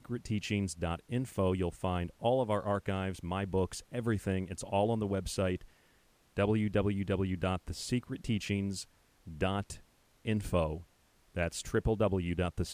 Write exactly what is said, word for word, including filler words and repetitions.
secret teachings dot info. You'll find all of our archives, my books, everything. It's all on the website, w w w dot the secret teachings dot info. That's w w w dot the